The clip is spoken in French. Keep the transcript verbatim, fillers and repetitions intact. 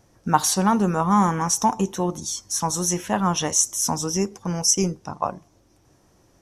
Marcelin demeura un instant étourdi, sans oser faire un geste, sans oser prononcer une parole.